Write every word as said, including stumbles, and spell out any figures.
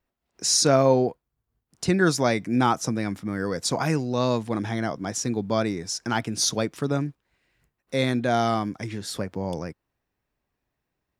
So Tinder's like not something I'm familiar with. So I love when I'm hanging out with my single buddies and I can swipe for them. And um, I just swipe all like